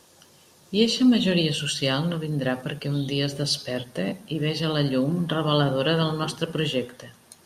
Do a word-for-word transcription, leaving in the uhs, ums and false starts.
I eixa majoria social no vindrà perquè un dia es desperte i veja la llum reveladora del nostre projecte.